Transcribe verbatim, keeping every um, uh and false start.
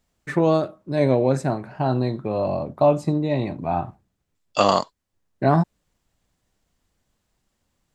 说那个我想看那个高清电影吧，嗯，然后